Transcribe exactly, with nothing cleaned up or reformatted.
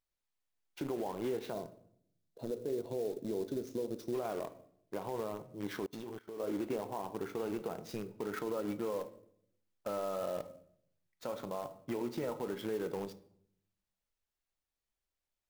这个网页上它的背后有这个 slot 出来了，然后呢，你手机就会收到一个电话，或者收到一个短信，或者收到一个呃叫什么邮件或者之类的东西。